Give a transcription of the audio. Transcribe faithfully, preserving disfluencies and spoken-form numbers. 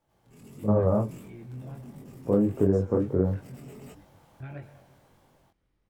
Aham. Pode crer, pode crer.